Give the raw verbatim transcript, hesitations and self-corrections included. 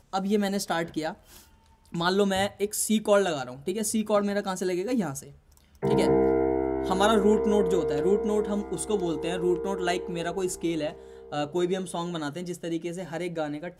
अब ये मैंने स्टार्ट किया, मान लो मैं एक सी कॉर्ड लगा रहा हूँ, ठीक है। सी कॉर्ड मेरा कहाँ से लगेगा, यहाँ से, ठीक है। हमारा रूट नोट जो होता है, रूट नोट हम उसको बोलते हैं, रूट नोट लाइक मेरा कोई स्केल है, आ, कोई भी हम सॉन्ग बनाते हैं जिस तरीके से हर एक गाने का